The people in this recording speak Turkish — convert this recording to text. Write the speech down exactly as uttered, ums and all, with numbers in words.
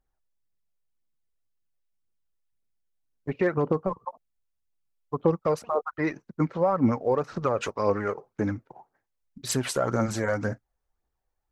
Peki rotator, rotator kaslarda bir sıkıntı var mı? Orası daha çok ağrıyor benim bisepslerden ziyade.